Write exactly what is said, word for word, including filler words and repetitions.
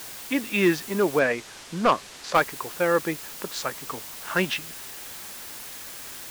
It is, in a way, not psychical therapy, but psychical hygiene.